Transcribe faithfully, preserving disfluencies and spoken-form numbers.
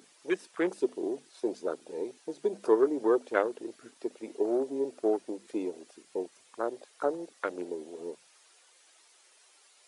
This principle, since that day, has been thoroughly worked out in practically all the important fields of both the plant and amino world.